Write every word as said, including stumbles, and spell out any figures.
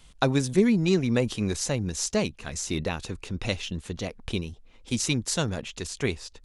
I was very nearly making the same mistake, I said out of compassion for Jack Penny. He seemed so much distressed.